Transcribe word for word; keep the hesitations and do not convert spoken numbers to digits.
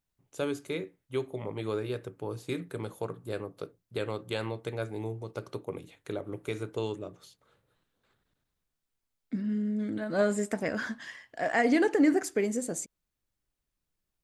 ¿Sabes qué? Yo como amigo de ella te puedo decir que mejor ya no, te- ya no, ya no tengas ningún contacto con ella, que la bloquees de todos lados. Mm, no, no, sí está feo. Ah, ah, Yo no he tenido experiencias así.